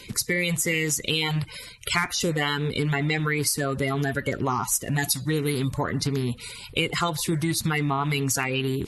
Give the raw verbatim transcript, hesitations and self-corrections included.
experiences and capture them in my memory so they'll never get lost. And that's really important to me. It helps reduce my mom anxiety.